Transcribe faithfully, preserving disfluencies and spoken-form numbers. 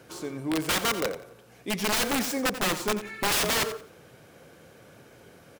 person who has ever lived, each and every single person who ever